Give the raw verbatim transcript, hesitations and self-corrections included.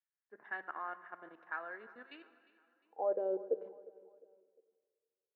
depend on how many calories you eat, or does the